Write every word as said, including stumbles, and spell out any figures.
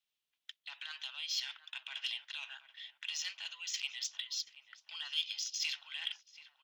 La planta baixa, a part de l'entrada, presenta dues finestres, una d'elles circular.